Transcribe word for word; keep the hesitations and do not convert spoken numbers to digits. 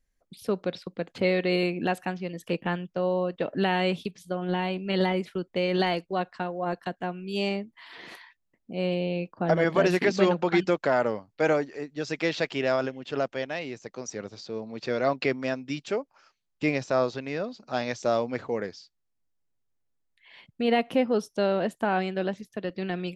Súper, súper chévere las canciones que cantó. Yo, la de Hips Don't Lie me la disfruté, la de Waka Waka también. Eh, A ¿cuál mí me otra? parece que Sí, estuvo un bueno, can- poquito caro, pero eh, yo sé que Shakira vale mucho la pena y este concierto estuvo muy chévere, aunque me han dicho que en Estados Unidos han estado mejores. mira que justo estaba viendo las historias de una amiga